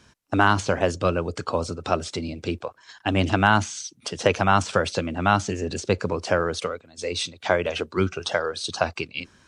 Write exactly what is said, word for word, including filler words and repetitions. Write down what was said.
Hamas or Hezbollah with the cause of the Palestinian people. I mean, Hamas, to take Hamas first, I mean, Hamas is a despicable terrorist organisation. It carried out a brutal terrorist attack in, in